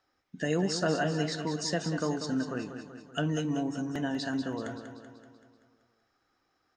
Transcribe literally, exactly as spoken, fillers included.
They also only scored seven goals in the group, only more than Minos Andorra.